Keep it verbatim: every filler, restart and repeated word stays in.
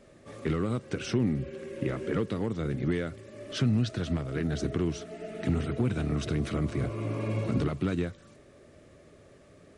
El Holoaptersun y a Pelota Gorda de Nivea son nuestras magdalenas de Proust que nos recuerdan a nuestra infancia, cuando la playa